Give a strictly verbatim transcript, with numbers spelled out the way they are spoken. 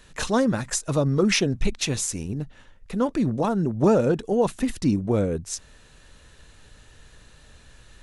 climax of a motion picture scene cannot be one word or fifty words.